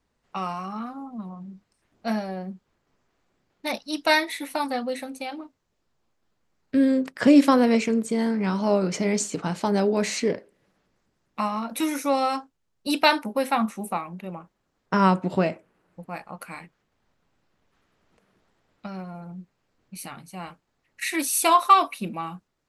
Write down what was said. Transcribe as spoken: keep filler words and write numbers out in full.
啊，嗯，那一般是放在卫生间吗？嗯，可以放在卫生间，然后有些人喜欢放在卧室。啊，就是说一般不会放厨房，对吗？啊，不会。不会，OK。嗯，你想一下，是消耗品吗？